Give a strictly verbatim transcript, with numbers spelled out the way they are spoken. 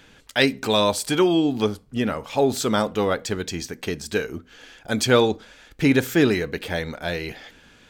ate glass, did all the, you know, wholesome outdoor activities that kids do, until paedophilia became a